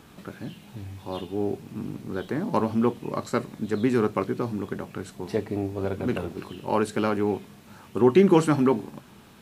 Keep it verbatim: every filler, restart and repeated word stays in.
Doctor हैं और वो रहते हैं, और हम लोग अक्सर जब भी ज़रूरत पड़ती है तो हम लोग के डॉक्टर इसको चेकिंग वगैरह करते हैं। बिल्कुल बिल्कुल। और इसके अलावा जो रूटीन कोर्स में हम लोग